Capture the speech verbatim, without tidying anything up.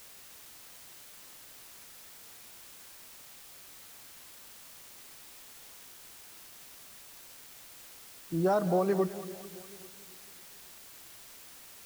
यार बॉलीवुड